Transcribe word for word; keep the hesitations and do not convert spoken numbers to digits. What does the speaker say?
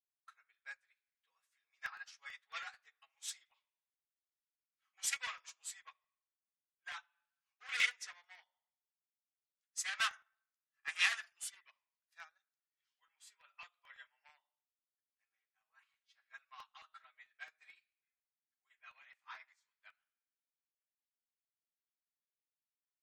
بكره بالبدري تقف في المينا على شويه ورق تبقى مصيبه. مصيبه ولا مش مصيبه؟ لا قولي انت يا ماما. سامع؟ اهي قالت مصيبه فعلا. والمصيبه الاكبر يا ماما لما يبقى واحد شغال مع اكرم البدري ويبقى واقف عاجز قدامها.